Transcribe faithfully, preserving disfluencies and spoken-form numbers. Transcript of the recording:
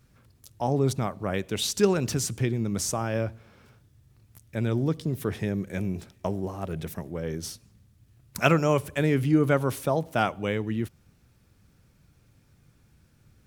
All is not right. They're still anticipating the Messiah, and they're looking for him in a lot of different ways. I don't know if any of you have ever felt that way, where you